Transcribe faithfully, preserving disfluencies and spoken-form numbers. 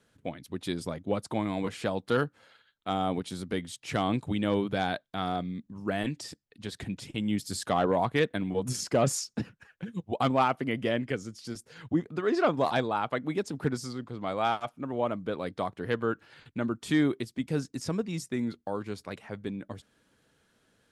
points, which is like what's going on with shelter, uh, which is a big chunk. We know that um, rent just continues to skyrocket, and we'll discuss. I'm laughing again because it's just we. The reason I'm, I laugh, like we get some criticism because of my laugh. Number one, I'm a bit like Doctor Hibbert. Number two, it's because it's, some of these things are just like have been are